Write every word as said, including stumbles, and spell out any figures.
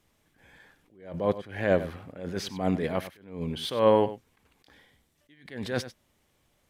we are about to have uh, this Monday afternoon. So if you can just